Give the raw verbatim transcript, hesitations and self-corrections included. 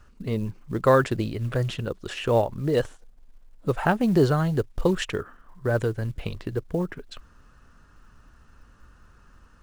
in regard to the invention of the Shaw myth of having designed a poster rather than painted a portrait.